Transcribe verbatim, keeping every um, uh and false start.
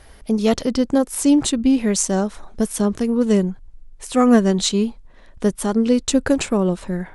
And yet it did not seem to be herself, but something within, stronger than she, that suddenly took control of her.